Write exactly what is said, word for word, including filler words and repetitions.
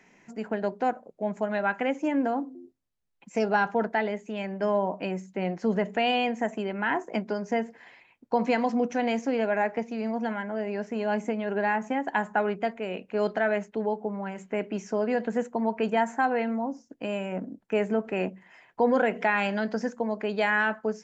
dijo el doctor, conforme va creciendo, se va fortaleciendo este, sus defensas y demás. Entonces, confiamos mucho en eso y de verdad que sí vimos la mano de Dios y yo, ay Señor, gracias, hasta ahorita que, que otra vez tuvo como este episodio. Entonces, como que ya sabemos eh, qué es lo que, cómo recae, ¿no? Entonces, como que ya, pues,